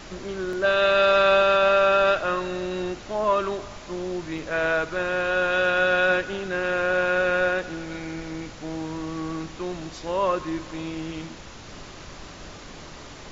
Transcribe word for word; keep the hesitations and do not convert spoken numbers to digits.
إلا أن قالوا ائتوا بآبائنا إن كنتم صادقين